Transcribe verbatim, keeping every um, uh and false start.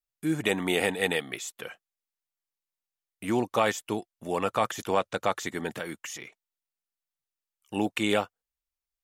Yhden miehen enemmistö. Julkaistu vuonna kaksituhattakaksikymmentäyksi. Lukija